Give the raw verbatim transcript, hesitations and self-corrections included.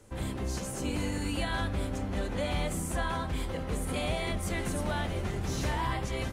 But she's too young to know this song that was intertwined in the tragic